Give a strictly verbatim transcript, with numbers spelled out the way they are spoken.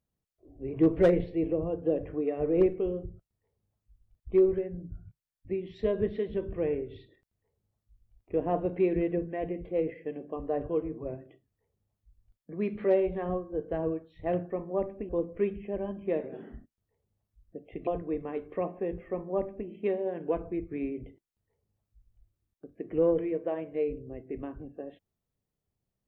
We do praise Thee, Lord, that we are able, during these services of praise, to have a period of meditation upon Thy holy word. And we pray now that Thou wouldst help from what we, both preacher and hearer, that to God we might profit from what we hear and what we read, that the glory of Thy name might be manifest.